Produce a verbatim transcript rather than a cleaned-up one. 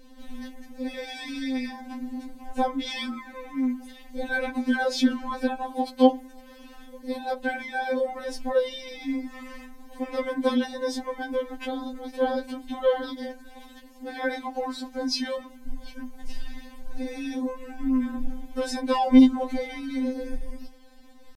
También en la remuneración nuestra no costó, en la pérdida de hombres por ahí fundamentales en ese momento de nuestra, nuestra estructura y que me agregó por suspensión de un presentado mismo que